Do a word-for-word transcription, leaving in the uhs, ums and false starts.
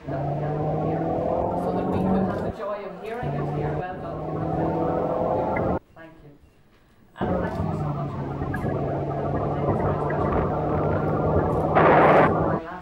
So that we could have the joy of hearing it here. Well done. Thank you. And thank you so much.